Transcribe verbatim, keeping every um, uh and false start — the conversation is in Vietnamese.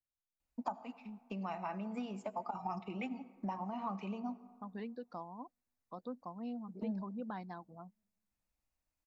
Dân tộc ấy thì ngoài Hòa Minzy sẽ có cả Hoàng Thùy Linh ấy. Bà có nghe Hoàng Thùy Linh không? Hoàng Thùy Linh tôi có có tôi có nghe Hoàng Thùy Ừ. Linh, hầu như bài nào của Hoàng